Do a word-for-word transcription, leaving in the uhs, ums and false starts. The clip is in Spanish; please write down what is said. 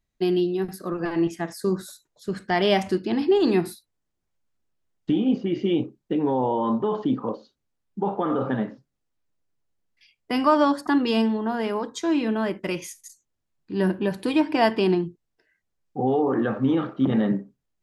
de niños organizar sus, sus tareas. ¿Tú tienes niños? Sí, sí, sí, tengo dos hijos. ¿Vos cuántos tenés? Tengo dos también, uno de ocho y uno de tres. ¿Los, los tuyos qué edad tienen? Oh, los míos tienen